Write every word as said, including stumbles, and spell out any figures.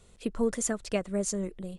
She pulled herself together resolutely.